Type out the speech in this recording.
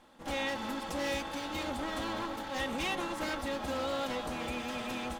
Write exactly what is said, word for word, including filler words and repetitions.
Who's taking you home, and here knows I'm just gonna be.